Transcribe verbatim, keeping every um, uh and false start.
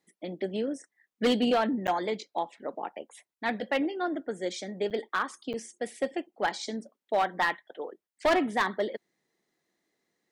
interviews will be on knowledge of robotics. Now, depending on the position, they will ask you specific questions for that role. For example, if